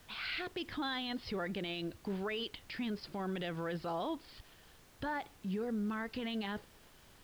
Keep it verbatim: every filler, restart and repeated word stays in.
happy clients who are getting great transformative results, but your marketing